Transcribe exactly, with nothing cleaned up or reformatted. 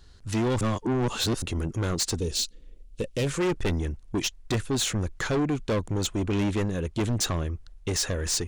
The author's argument amounts to this, that every opinion which differs from the code of dogmas we believe in at a given time is heresy.